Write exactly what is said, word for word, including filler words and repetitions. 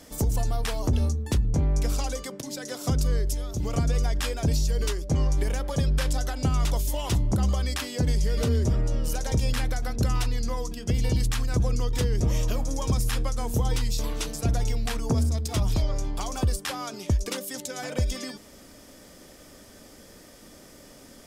Voel van mijn woorden. Ik ga lekker pushen, ik ga het. Maar ik ben geen naar de shit. De rapper in bed, ik ga naar een fuck. Kan maar niet hier de hele. Zeg ik geen jaga kan kan niet nog. Je weet niet hoe je kan nog. Heel veel maar slip kan vaish. Zeg ik geen moeder was dat. Hou naar de span. driehonderdvijftig, I regularly.